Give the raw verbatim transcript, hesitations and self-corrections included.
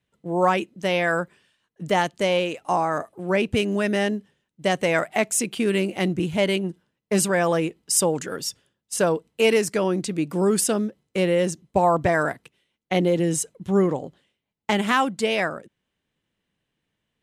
right there, that they are raping women, that they are executing and beheading Israeli soldiers. So it is going to be gruesome. It is barbaric, and it is brutal. And how dare